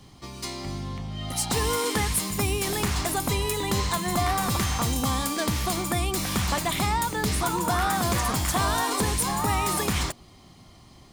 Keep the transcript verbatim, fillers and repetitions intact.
It's true, this feeling is a feeling of love, a wonderful thing, like the heavens above. Sometimes it's crazy.